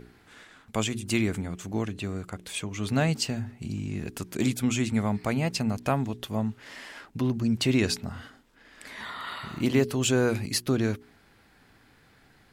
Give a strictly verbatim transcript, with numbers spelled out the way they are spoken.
Пожить в деревне, вот в городе вы как-то все уже знаете, и этот ритм жизни вам понятен, а там вот вам было бы интересно. Или это уже история